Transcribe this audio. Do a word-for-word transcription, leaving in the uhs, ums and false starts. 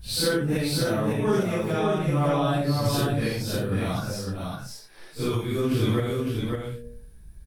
certain things that are worthy of God in our lives, and certain things that are not. So if we go to the road, to the road,